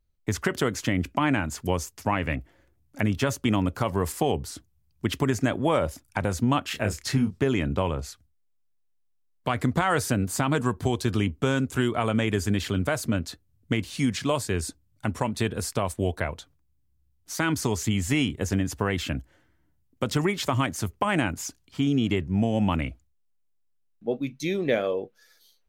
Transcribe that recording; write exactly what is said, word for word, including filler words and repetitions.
His crypto exchange Binance was thriving, and he'd just been on the cover of Forbes, which put his net worth at as much as two billion dollars. By comparison, Sam had reportedly burned through Alameda's initial investment, made huge losses, and prompted a staff walkout. Sam saw C Z as an inspiration, but to reach the heights of Binance, he needed more money. What we do know